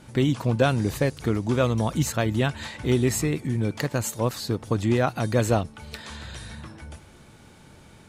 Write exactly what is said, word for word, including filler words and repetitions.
Le pays condamne le fait que le gouvernement israélien ait laissé une catastrophe se produire à Gaza.